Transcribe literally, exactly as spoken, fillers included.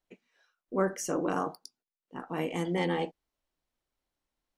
work so well that way. And then I